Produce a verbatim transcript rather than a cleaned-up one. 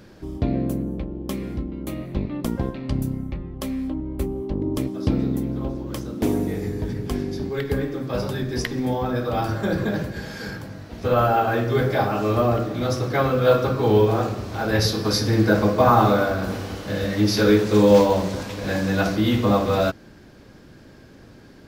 Sicuramente un passo di testimone tra, tra i due Carlo, no? Il nostro Carlo Alberto Cova, adesso presidente a Papar, eh, inserito eh, nella FIPAV.